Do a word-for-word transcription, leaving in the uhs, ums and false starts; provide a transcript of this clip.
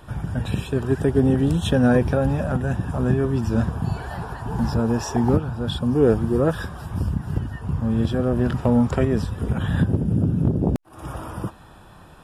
Oczywiście wy tego nie widzicie na ekranie, ale, ale ja widzę. Zarysy gór, zresztą byłem w górach. Jezioro Wielka Łąka jest w górach.